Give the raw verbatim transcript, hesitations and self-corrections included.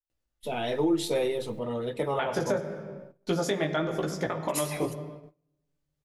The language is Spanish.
O sea, es dulce y eso, pero es que no la Ah, tú conozco. estás, tú estás inventando frutas que no conozco.